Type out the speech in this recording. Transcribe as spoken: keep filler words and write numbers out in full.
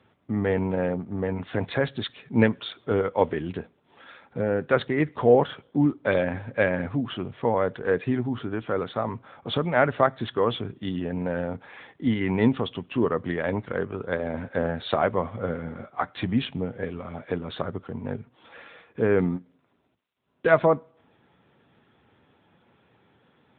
men, øh, men fantastisk nemt øh, at vælte. Øh, der skal et kort ud af, af huset, for at, at hele huset det falder sammen. Og sådan er det faktisk også i en, øh, i en infrastruktur, der bliver angrebet af, af cyberaktivisme øh, eller, eller cyberkriminelle. Øh, derfor